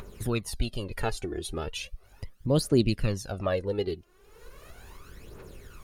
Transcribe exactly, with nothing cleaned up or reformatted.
avoid speaking to customers much, mostly because of my limited